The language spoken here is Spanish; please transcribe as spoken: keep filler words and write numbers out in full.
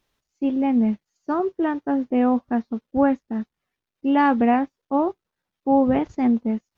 Silenes: son plantas de hojas opuestas, glabras o pubescentes.